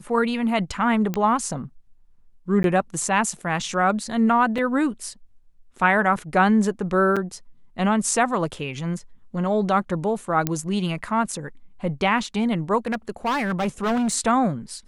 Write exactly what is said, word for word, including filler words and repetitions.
before it even had time to blossom. Rooted up the sassafras shrubs and gnawed their roots. Fired off guns at the birds, and on several occasions, when old Doctor Bullfrog was leading a concert, had dashed in and broken up the choir by throwing stones.